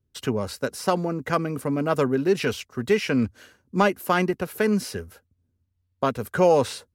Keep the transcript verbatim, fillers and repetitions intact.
to us that someone coming from another religious tradition might find it offensive. But, of course,